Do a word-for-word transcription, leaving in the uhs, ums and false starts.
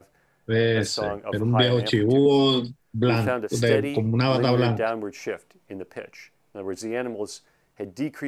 Ves, era un viejo chibúo blanco, de, como una bata blanca.